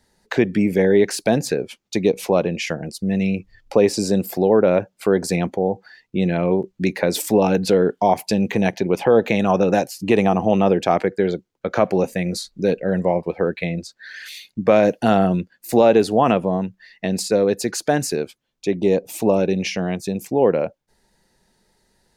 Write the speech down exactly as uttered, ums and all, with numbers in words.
could be very expensive to get flood insurance. Many places in Florida, for example, you know, because floods are often connected with hurricane, although that's getting on a whole nother topic. There's a, a couple of things that are involved with hurricanes, but um, flood is one of them. And so it's expensive to get flood insurance in Florida.